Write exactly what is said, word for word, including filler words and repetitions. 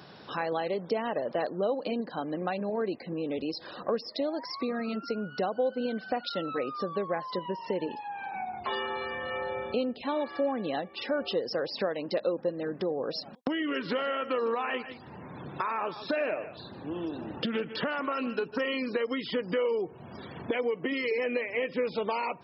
highlighted data that low-income and minority communities are still experiencing double the infection rates of the rest of the city. In California, churches are starting to open their doors. We reserve the right ourselves to determine the things that we should do that would be in the interest of our